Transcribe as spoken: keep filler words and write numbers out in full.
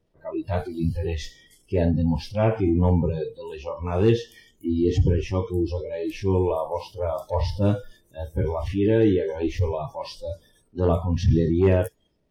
la qualitat i l'interès que han demostrat i el nombre de les jornades, i és per això que us agraeixo la vostra aposta per la Fira i agraeixo l'aposta de la Conselleria.